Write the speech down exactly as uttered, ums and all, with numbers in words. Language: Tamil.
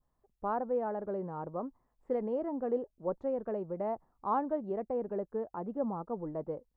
பார்வையாளர்களின் ஆர்வம் சில நேரங்களில் ஒற்றையர்களை விட ஆண்கள் இரட்டையர்களுக்கு அதிகமாக உள்ளது.